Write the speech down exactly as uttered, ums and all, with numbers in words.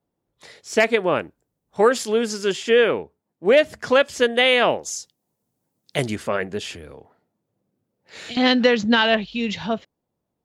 Second one, horse loses a shoe with clips and nails, and you find the shoe. And there's not a huge hoof